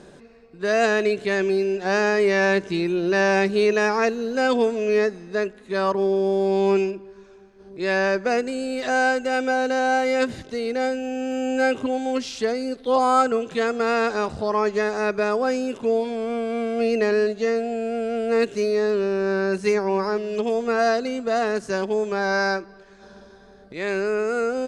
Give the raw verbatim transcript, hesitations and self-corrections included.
ذلك من آيات الله لعلهم يذكرون يا بني آدم لا يفتننكم الشيطان كما أخرج أبويكم من الجنة ينزع عنهما لباسهما